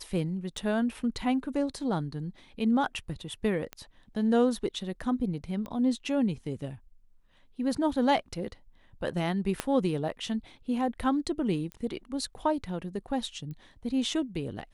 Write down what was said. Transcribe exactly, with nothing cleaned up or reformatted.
Finn returned from Tankerville to London in much better spirits than those which had accompanied him on his journey thither. He was not elected, but then, before the election, he had come to believe that it was quite out of the question that he should be elected.